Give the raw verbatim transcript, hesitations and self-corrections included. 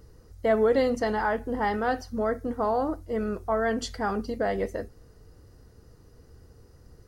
Er wurde in seiner alten Heimat Morton Hall im Orange County beigesetzt.